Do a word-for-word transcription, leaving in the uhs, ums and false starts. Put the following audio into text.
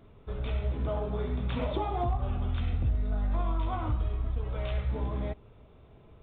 Trouble.